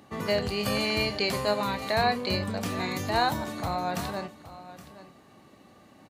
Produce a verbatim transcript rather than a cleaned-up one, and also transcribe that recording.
डाल दिए हैं डेढ़ कप आटा, डेढ़ कप मैदा और